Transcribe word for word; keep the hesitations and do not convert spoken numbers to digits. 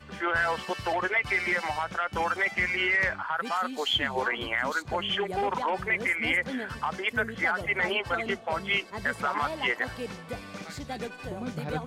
जो है उसको तोड़ने के लिए, मुहासरा तोड़ने के लिए हर बार कोशिशें हो रही हैं और इन कोशिशों को रोकने के लिए अभी तक सियासी नहीं बल्कि फौजी इक़दाम किए जाए।